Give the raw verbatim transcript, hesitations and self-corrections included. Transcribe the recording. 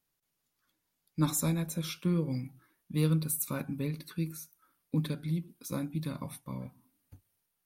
Nach seiner Zerstörung während des Zweiten Weltkriegs unterblieb sein Wiederaufbau.